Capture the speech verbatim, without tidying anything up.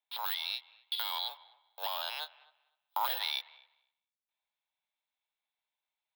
Three, two, one, ready.